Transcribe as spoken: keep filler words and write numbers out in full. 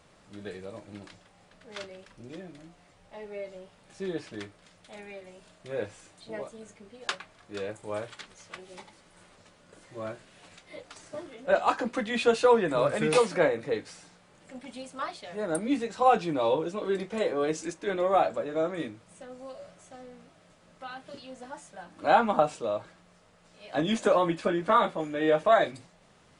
You dated? I don't know. Really? Yeah, man. Oh, really? Seriously? Oh, really? Yes. Do you know how to use a computer? Yeah, why? Just wondering. Why? Just wondering. Uh, I can produce your show, you know. Any jobs going, Capes? You can produce my show? Yeah, man. Music's hard, you know. It's not really paid. It's, it's doing alright, but you know what I mean? So what? So, but I thought you was a hustler. I am a hustler. Yeah, and you still owe me twenty pounds from the uh, fine.